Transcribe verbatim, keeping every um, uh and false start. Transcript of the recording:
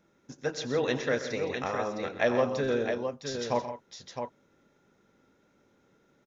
That's real interesting. Um, I love to I love to talk to talk